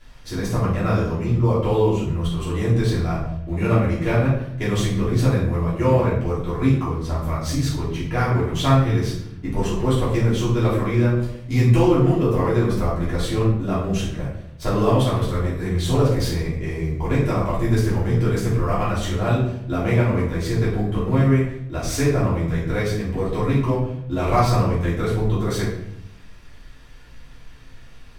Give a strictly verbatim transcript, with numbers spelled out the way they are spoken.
En esta mañana de domingo a todos nuestros oyentes en la Unión Americana que nos sintonizan en Nueva York, en Puerto Rico, en San Francisco, en Chicago, en Los Ángeles y por supuesto aquí en el sur de la Florida y en todo el mundo a través de nuestra aplicación La Música. Saludamos a nuestras emisoras que se eh, conectan a partir de este momento en este programa nacional, la Mega noventa y siete punto nueve, la Z noventa y tres en Puerto Rico, la Raza noventa y tres punto trece